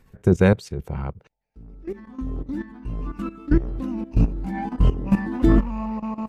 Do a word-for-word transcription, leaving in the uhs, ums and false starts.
der Selbsthilfe haben.